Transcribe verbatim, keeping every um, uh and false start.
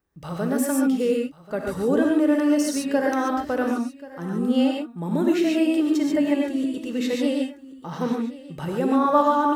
भवनसङ्घे कठोरं निर्णयस्वीकरणात् परम् अन्ये मम विषये किं चिन्तयन्ति इति विषये अहं भयमावहामि।